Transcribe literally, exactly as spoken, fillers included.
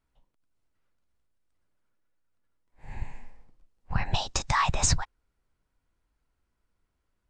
We're made to die this way.